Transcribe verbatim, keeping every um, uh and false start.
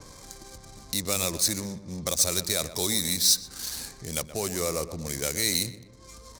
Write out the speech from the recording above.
iban a lucir un brazalete arcoíris en apoyo a la comunidad gay,